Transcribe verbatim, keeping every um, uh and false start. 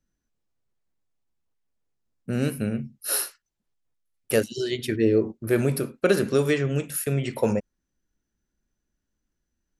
Uhum. Que às vezes a gente vê, vê muito, por exemplo, eu vejo muito filme de comédia.